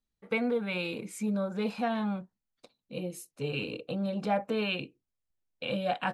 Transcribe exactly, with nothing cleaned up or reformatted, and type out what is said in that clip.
depende de si nos dejan este, en el yate eh,